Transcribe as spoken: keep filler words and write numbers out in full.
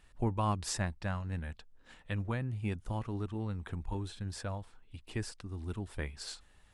Poor Bob sat down in it, and when he had thought a little and composed himself, he kissed the little face.